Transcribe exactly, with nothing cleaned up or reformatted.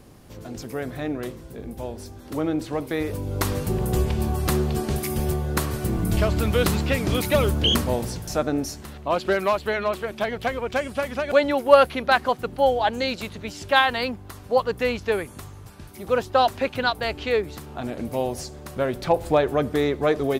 And to Graham Henry, it involves women's rugby. Custon versus Kings, let's go! It involves sevens. Nice Graham, nice Graham, nice Graham. Take him, take him, take him, take him, take him. When you're working back off the ball, I need you to be scanning what the D's doing. You've got to start picking up their cues. And it involves very top flight rugby right the way